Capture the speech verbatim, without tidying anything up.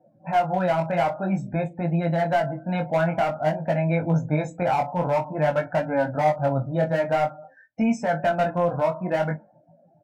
है वो यहाँ पे आपको इस बेस पे दिया जाएगा। जितने पॉइंट आप अर्न करेंगे उस बेस पे आपको रॉकी रैबिट का जो है ड्रॉप है वो दिया जाएगा। तीस सितंबर को रॉकी रैबिट